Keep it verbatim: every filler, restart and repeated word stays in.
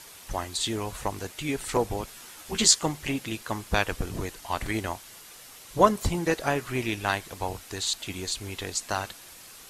point zero from the D F robot, which is completely compatible with Arduino. One thing that I really like about this T D S meter is that